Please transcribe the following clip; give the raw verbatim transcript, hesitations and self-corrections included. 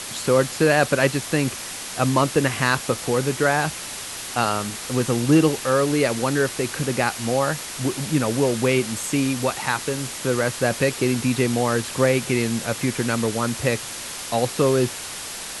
swords to that, but I just think a month and a half before the draft um, it was a little early. I wonder if they could have got more. W you know, we'll wait and see what happens to the rest of that pick. Getting D J Moore is great. Getting a future number one pick also is